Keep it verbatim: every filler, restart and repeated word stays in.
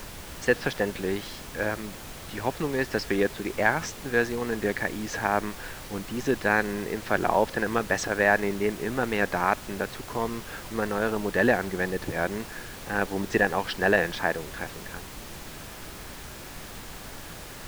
Selbstverständlich. Ähm, die Hoffnung ist, dass wir jetzt so die ersten Versionen der K Is haben und diese dann im Verlauf dann immer besser werden, indem immer mehr Daten dazukommen, immer neuere Modelle angewendet werden, äh, womit sie dann auch schneller Entscheidungen treffen kann.